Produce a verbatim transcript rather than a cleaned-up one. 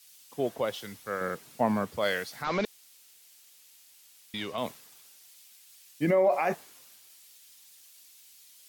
cool question for former players. How many do you own? You know, I